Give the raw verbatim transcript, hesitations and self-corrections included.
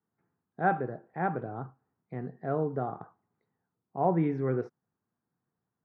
Abida, Abida, and Eldah. All these were the